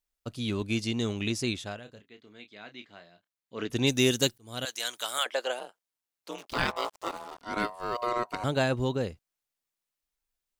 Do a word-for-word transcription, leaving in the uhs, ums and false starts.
कि योगी जी ने उंगली से इशारा करके तुम्हें क्या दिखाया और इतनी देर तक तुम्हारा ध्यान कहाँ अटक रहा? तुम क्या देखते हो? कहाँ गायब हो गए?